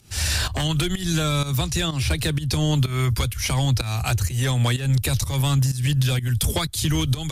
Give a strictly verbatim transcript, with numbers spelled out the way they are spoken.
En deux mille vingt et un, chaque habitant de Poitou-Charentes a, a trié en moyenne quatre-vingt-dix-huit virgule trois kilos d'emballage.